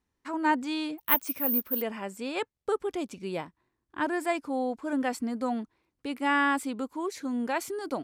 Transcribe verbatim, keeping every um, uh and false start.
गिथावना दि आथिखालनि फोलेरहा जेबो फोथायथि गैया आरो जायखौ फोरोंगासिनो दं बे गासैबोखौ सोंगासिनो दं।